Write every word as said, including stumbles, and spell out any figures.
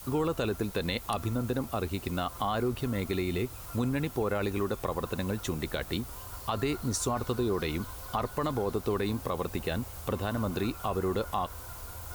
ആഗോളതലത്തിൽ തന്നെ അഭിനന്ദനം അർഹിക്കുന്ന ആരോഗ്യമേഖലയിലെ മുന്നണി പോരാളികളുടെ പ്രവർത്തനങ്ങൾ ചൂണ്ടിക്കാട്ടി അതേ നിസ്വാർത്ഥതയോടെയും അർപ്പണബോധത്തോടെയും പ്രവർത്തിക്കാൻ പ്രധാനമന്ത്രി അവരോട് ആ